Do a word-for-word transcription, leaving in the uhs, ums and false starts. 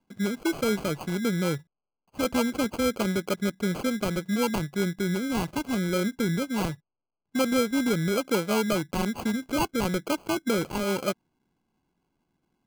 Những phút giây giải trí bùng nổ. Hệ thống trò chơi còn được cập nhật thường xuyên và được mua bản quyền từ những nhà phát hành lớn từ nước ngoài. Một điều ưu điểm nữa của Go bảy tám chín Club là được cấp phép bởi iOS.